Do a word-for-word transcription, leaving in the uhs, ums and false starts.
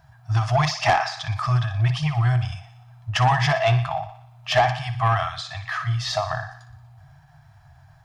The voice cast included Mickey Rooney, Georgia Engel, Jackie Burroughs, and Cree Summer.